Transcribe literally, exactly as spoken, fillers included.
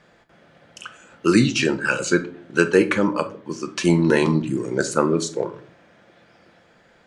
Legend has it that they come up with the team name during a thunderstorm.